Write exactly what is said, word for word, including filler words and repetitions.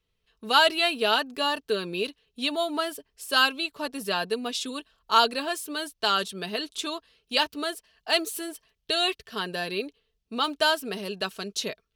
واریاہ یادگار تعمیٖر یِمَو منٛز ساروِی کھۄتہٕ زیادٕ مشہوٗر آگراہَس منٛز تاج محل چھُ یَتھ منٛز أمۍ سٕنٛز ٹٲٹھ خانٛدارِنۍ ممتاز محل دفن چھےٚ۔